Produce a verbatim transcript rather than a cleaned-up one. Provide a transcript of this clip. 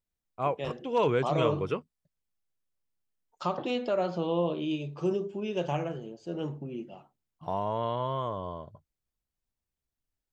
아, 그러니까 각도가 왜 중요한 바로 거죠? 각도에 따라서 이 근육 부위가 달라져요. 쓰는 부위가. 아,